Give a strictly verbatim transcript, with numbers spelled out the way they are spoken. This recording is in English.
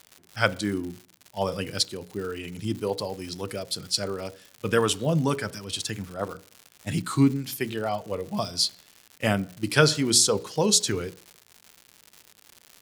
had to do all that like S Q L querying, and he built all these lookups and et cetera. But there was one lookup that was just taking forever, and he couldn't figure out what it was. And because he was so close to it,